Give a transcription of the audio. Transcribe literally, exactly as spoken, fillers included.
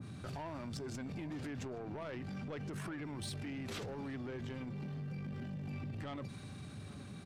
arms as an individual right, like the freedom of speech or religion, kind of